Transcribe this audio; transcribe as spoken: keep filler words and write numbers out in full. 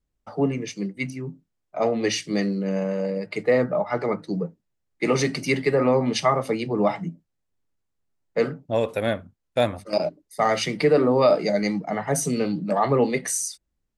لي مش من فيديو او مش من آه، كتاب او حاجه مكتوبه. في لوجيك كتير كده اللي هو مش هعرف اجيبه لوحدي. حلو. اه تمام ف... فاهمك. فعشان كده اللي هو يعني انا حاسس ان لو عملوا ميكس